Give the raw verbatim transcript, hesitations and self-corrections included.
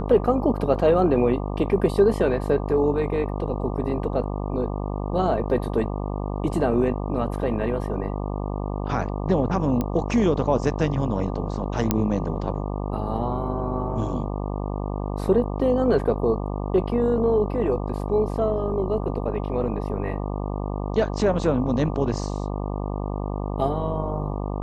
っぱり韓国とか台湾でも結局一緒ですよね。そうやって欧米系とか黒人とかのはやっぱりちょっと一段上の扱いになりますよね。はい。でも多分お給料とかは絶対日本の方がいいと思う。その待遇面でも多分。ああ、うん。それって何なんですか、こう野球のお給料ってスポンサーの額とかで決まるんですよね。いや違います違います。もう年俸です。ああ。